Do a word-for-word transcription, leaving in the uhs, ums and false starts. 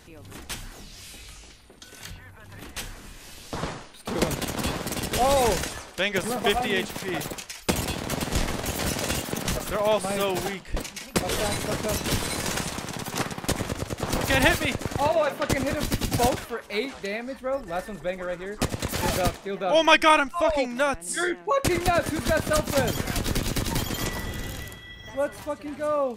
Oh! Benga's fifty H P. They're all so weak. You can't hit me! Oh, I fucking hit him both for eight damage, bro. Last one's Benga right here. Shield up, shield up. Oh my god, I'm fucking oh, nuts! You're fucking nuts! Who's got self-res? Let's fucking go!